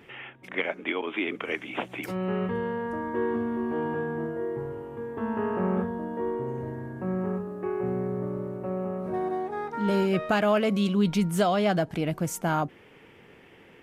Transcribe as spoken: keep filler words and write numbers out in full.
grandiosi e imprevisti. Le parole di Luigi Zoia ad aprire questa